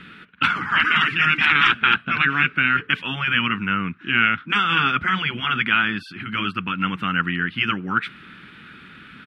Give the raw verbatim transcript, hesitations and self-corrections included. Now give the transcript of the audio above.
Like right there. If only they would have known. Yeah. No, uh, apparently one of the guys who goes to Button-Up-A-Thon every year, he either works